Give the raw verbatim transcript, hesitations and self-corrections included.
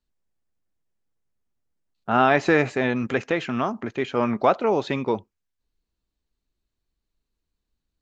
Ah, ese es en PlayStation, ¿no? ¿PlayStation cuatro o cinco?